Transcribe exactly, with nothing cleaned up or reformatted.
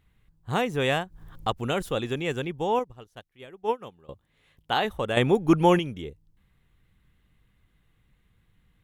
High Jaya, আপোনাৰ ছোৱালীজনী এজনী বৰ ভাল ছাত্ৰী আৰু বৰ নম্ৰ। তাই সদায় মোক গুড মৰ্ণিং দিয়ে।